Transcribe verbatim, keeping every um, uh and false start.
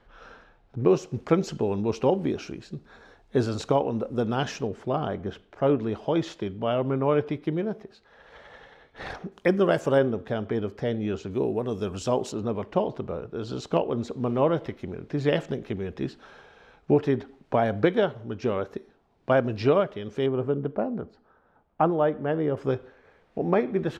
The most principal and most obvious reason is in Scotland the national flag is proudly hoisted by our minority communities. In the referendum campaign of ten years ago, one of the results that's never talked about is that Scotland's minority communities, ethnic communities, voted by a bigger majority, by a majority in favour of independence, unlike many of the what might be described